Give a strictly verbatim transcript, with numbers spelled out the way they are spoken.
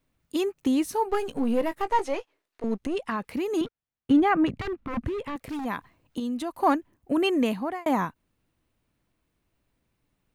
ᱤᱧ ᱛᱤᱥᱦᱚᱸ ᱵᱟᱹᱧ ᱩᱭᱦᱟᱹᱨ ᱟᱠᱟᱫᱟ ᱡᱮ ᱯᱩᱛᱷᱤ ᱟᱹᱠᱷᱨᱤᱧᱤᱡ ᱤᱧᱟᱹᱜ ᱢᱤᱫᱴᱟᱝ ᱯᱩᱛᱷᱤᱭ ᱟᱹᱠᱷᱨᱤᱧᱟ ᱤᱧ ᱡᱚᱠᱷᱚᱱ ᱩᱱᱤᱧ ᱱᱮᱦᱚᱨ ᱟᱭᱟ ᱾